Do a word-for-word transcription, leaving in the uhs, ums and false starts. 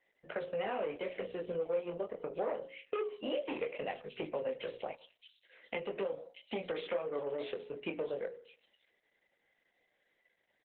personality, differences in the way you look at the world, it's easy to connect with people that are just like you and to build deeper, stronger relationships with people that are